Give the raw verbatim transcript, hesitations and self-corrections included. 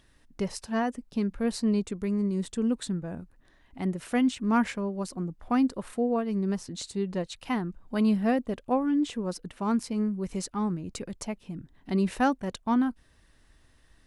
D'Estrades came personally to bring the news to Luxembourg, and the French marshal was on the point of forwarding the message to the Dutch camp when he heard that Orange was advancing with his army to attack him, and he felt that honor